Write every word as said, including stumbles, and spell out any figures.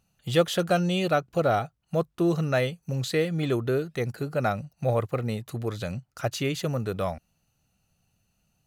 यक्षगाननि रागफोरा मट्टू होननाय मुंसे मिलौदो देंखो गोनां महरफोरनि थुबुरजों खाथियै सोमोन्दो दं।